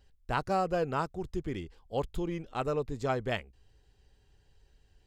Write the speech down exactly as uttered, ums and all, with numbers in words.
টাকা আদায় না করতে পেরে অর্থঋণ আদালতে যায় ব্যাংক